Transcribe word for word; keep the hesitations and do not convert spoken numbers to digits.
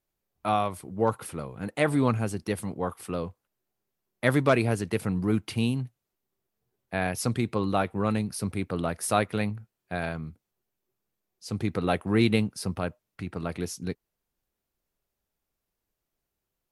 of workflow, and everyone has a different workflow. Everybody has a different routine. Uh, some people like running, some people like cycling, um, some people like reading, some people like listening.